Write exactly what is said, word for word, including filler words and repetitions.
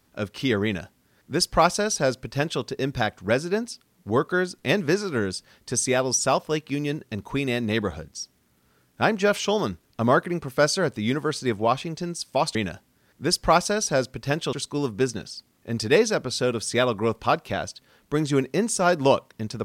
of Key Arena. This process has potential to impact residents, workers, and visitors to Seattle's South Lake Union and Queen Anne neighborhoods. I'm Jeff Schulman, a marketing professor at the University of Washington's Foster Arena. This process has potential for School of Business, and today's episode of Seattle Growth Podcast brings you an inside look into the